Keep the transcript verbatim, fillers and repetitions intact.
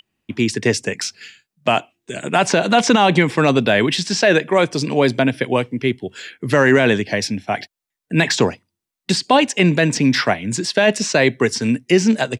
P statistics. But uh, that's a that's an argument for another day, which is to say that growth doesn't always benefit working people. Very rarely the case, in fact. Next story. Despite inventing trains, it's fair to say Britain isn't at the